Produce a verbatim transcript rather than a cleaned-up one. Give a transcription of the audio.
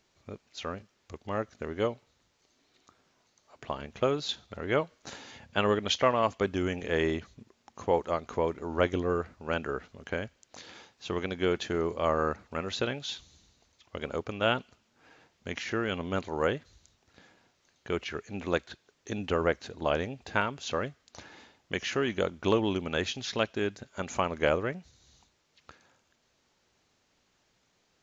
Oops, sorry, bookmark, there we go. Apply and close, there we go. And we're going to start off by doing a quote unquote regular render, okay? So we're going to go to our render settings. We're going to open that. Make sure you're on a mental ray. Go to your indirect, indirect lighting tab, sorry. Make sure you got global illumination selected and final gathering.